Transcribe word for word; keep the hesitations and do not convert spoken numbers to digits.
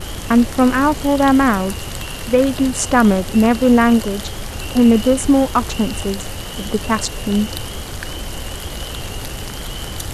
and from out of their mouths, vaguely stammered in every language, came the dismal utterances of the Caspian.